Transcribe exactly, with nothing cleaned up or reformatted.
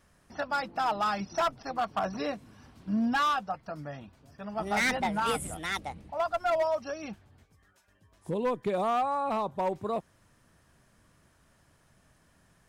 Você vai estar lá e sabe o que você vai fazer? Nada também. Você não vai fazer nada. Nada vezes nada. Coloca meu áudio aí. Coloquei. Ah, rapaz, o prof...